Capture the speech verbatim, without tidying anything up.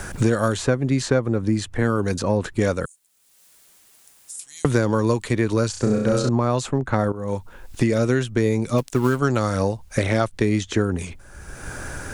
There are seventy-seven of these pyramids altogether. Three of them are located less than a dozen miles from Cairo, the others being up the River Nile, a half day's journey.